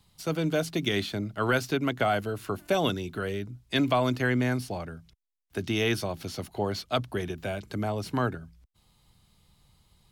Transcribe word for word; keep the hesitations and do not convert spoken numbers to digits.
of investigation arrested MacIver for felony-grade involuntary manslaughter. The D A's office, of course, upgraded that to malice murder.